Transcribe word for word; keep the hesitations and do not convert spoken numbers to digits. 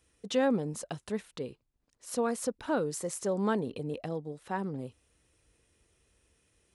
The Germans are thrifty, so I suppose there's still money in the Elbel family.